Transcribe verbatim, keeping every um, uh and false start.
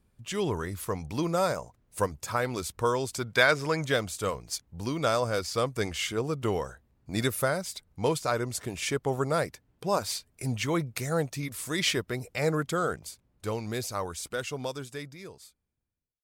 Jewelry from Blue Nile. From timeless pearls to dazzling gemstones, Blue Nile has something she'll adore. Need it fast? Most items can ship overnight. Plus, enjoy guaranteed free shipping and returns. Don't miss our special Mother's Day deals.